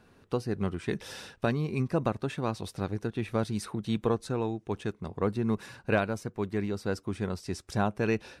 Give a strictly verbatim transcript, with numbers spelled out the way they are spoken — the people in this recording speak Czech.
to zjednodušit. Paní Inka Bartošová z Ostravy totiž vaří s chutí pro celou početnou rodinu. Ráda se podělí o své zkušenosti s přáteli.